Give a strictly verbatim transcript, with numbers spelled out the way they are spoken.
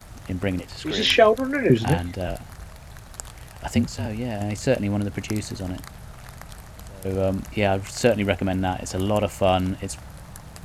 in bringing it to screen. Is it Sheldon, isn't it? And uh, I think so. Yeah, he's certainly one of the producers on it. So um, yeah, I certainly recommend that. It's a lot of fun. It's